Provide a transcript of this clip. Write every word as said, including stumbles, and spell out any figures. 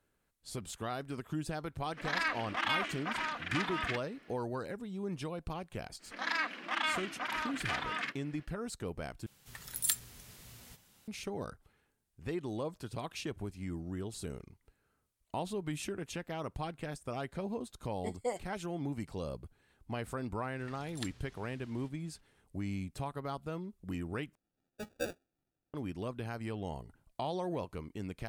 Subscribe to the Cruise Habit Podcast on iTunes, Google Play, or wherever you enjoy podcasts. Search Cruise Habit in the Periscope app to Sure. They'd love to talk ship with you real soon. Also, be sure to check out a podcast that I co-host called Casual Movie Club. My friend Brian and I, we pick random movies, we talk about them, we rate them. We'd love to have you along. All are welcome in the